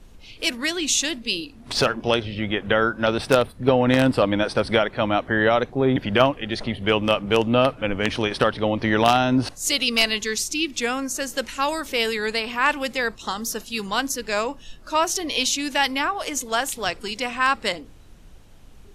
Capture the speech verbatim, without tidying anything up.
It really should be. Certain places you get dirt and other stuff going in, so I mean that stuff's got to come out periodically. If you don't, it just keeps building up and building up, and eventually it starts going through your lines. City Manager Steve Jones says the power failure they had with their pumps a few months ago caused an issue that now is less likely to happen.